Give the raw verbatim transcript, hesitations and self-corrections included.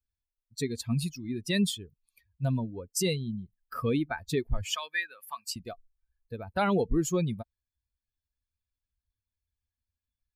这个长期主义的坚持，那么我建议你可以把这块稍微的放弃掉，对吧？当然我不是说你